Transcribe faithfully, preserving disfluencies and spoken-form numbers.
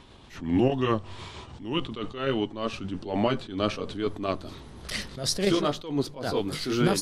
очень много. Ну, это такая вот наша дипломатия, наш ответ НАТО. Навстречу... Все, на что мы способны, да. к сожалению.